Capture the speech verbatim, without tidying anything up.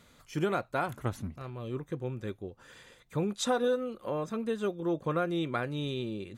줄여놨다. 그렇습니다. 아마 이렇게 보면 되고 경찰은 어, 상대적으로 권한이 많이